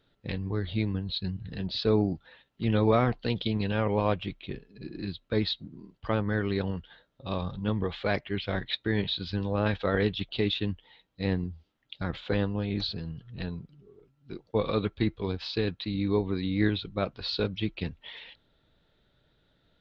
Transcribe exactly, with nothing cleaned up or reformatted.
and we're humans, and and so you know our thinking and our logic is based primarily on uh, a number of factors: our experiences in life, our education, and our families, and and what other people have said to you over the years about the subject. And